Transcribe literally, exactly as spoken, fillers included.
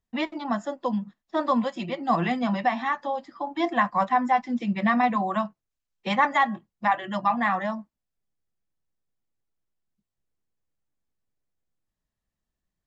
biết, nhưng mà Sơn Tùng Sơn Tùng tôi chỉ biết nổi lên nhờ mấy bài hát thôi, chứ không biết là có tham gia chương trình Việt Nam Idol đâu. Thế tham gia vào được được vòng nào đấy không?